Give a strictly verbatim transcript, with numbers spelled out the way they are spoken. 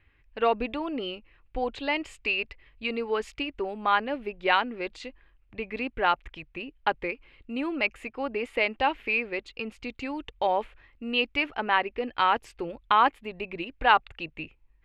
Robideau ਨੇ Portland state university ਤੋਂ ਮਾਨਵ ਵਿਗਿਆਨ ਵਿੱਚ ਡਿਗਰੀ ਪ੍ਰਾਪਤ ਕੀਤੀ ਅਤੇ ਨਿਊ ਮੈਕਸੀਕੋ ਦੇ ਸੈਂਟਾ ਫੇ ਵਿੱਚ institute of native American arts ਤੋਂ ਆਰਟਸ ਦੀ ਡਿਗਰੀ ਪ੍ਰਾਪਤ ਕੀਤੀ।